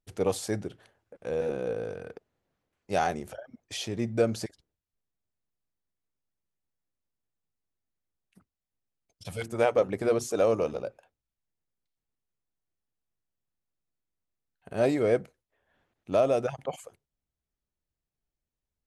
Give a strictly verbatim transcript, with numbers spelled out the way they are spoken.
في راس صدر. آه يعني فاهم الشريط ده مسكته. سافرت دهب قبل كده بس الاول ولا لا؟ ايوه يا ابني. لا لا، دهب تحفه.